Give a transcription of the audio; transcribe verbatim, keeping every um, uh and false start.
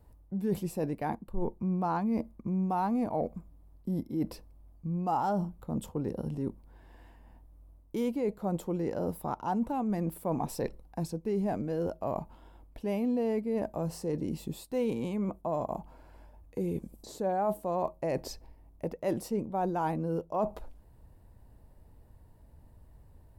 virkelig sat i gang på mange, mange år i et meget kontrolleret liv. Ikke kontrolleret fra andre, men for mig selv. Altså det her med at planlægge og sætte i system og øh, sørge for, at, at alting var legnet op.